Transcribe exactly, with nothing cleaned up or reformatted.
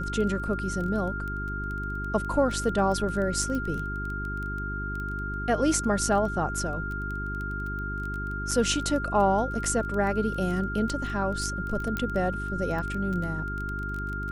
with ginger cookies and milk. Of course, the dolls were very sleepy. At least Marcella thought so. So she took all except Raggedy Ann into the house and put them to bed for the afternoon nap.